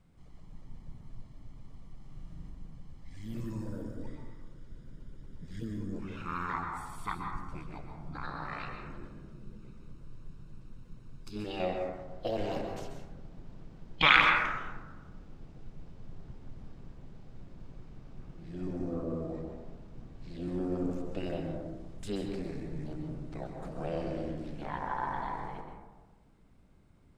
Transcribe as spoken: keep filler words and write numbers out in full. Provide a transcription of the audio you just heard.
You... You have something of mine. Give it back. You... You've been digging in the graveyard.